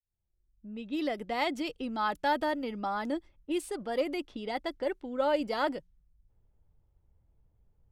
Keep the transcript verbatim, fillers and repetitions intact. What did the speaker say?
मिगी लगदा ऐ जे इमारता दा निर्माण इस ब'रे दे खीरै तक्कर पूरा होई जाह्ग।